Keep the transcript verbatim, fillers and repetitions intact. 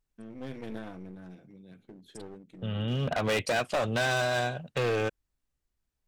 ไม่ไม่น่าไม่น่าไม่น่าขึ้นเชื่อเรื่องกินอืมอเมริกาเปล่าหน้าเออ